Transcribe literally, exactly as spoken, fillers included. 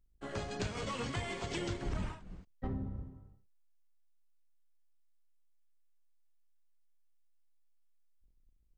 Never gonna make you cry.